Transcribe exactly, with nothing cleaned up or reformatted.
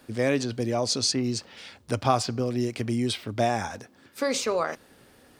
advantages, but he also sees the possibility it could be used for bad. For sure.